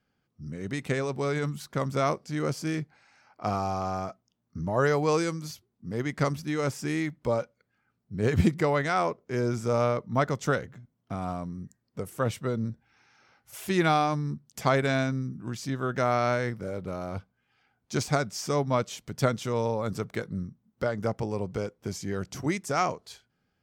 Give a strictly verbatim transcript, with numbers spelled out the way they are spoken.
Maybe Caleb Williams comes out to U S C. Uh, Mario Williams maybe comes to U S C, but maybe going out is uh, Michael Trigg, um, the freshman phenom, tight end receiver guy that uh, just had so much potential, ends up getting banged up a little bit this year. Tweets out